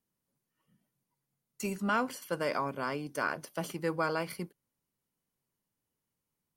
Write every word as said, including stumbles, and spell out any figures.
Dydd Mawrth fyddai orau i Dad, felly fe welai chi.